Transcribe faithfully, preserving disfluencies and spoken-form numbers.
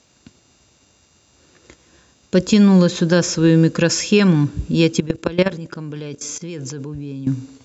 потянула сюда свою микросхему, я тебе полярником блядь свет забубеню.